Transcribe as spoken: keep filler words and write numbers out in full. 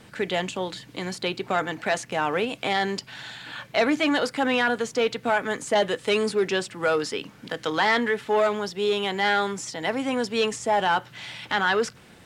credentialed in the State Department press gallery, and everything that was coming out of the State Department said that things were just rosy, that the land reform was being announced and everything was being set up, and I was